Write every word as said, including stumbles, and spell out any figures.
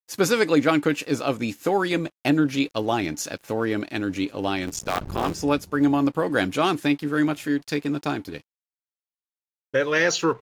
Specifically, John Kutch is of the Thorium Energy Alliance at thorium energy alliance dot com. So let's bring him on the program. John, thank you very much for taking the time today. That last